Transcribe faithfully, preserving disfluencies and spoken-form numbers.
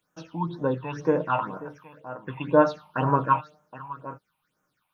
utz daitezke armak, efikaz armak hartzen.